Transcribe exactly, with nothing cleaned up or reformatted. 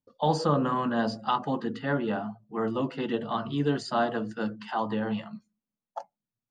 also known as apodicteria, were located on either side of the caldarium.